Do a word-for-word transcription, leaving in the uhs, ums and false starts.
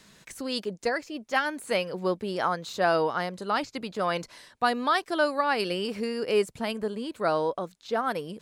Next week, Dirty Dancing will be on show. I am delighted to be joined by Michael O'Reilly, who is playing the lead role of Johnny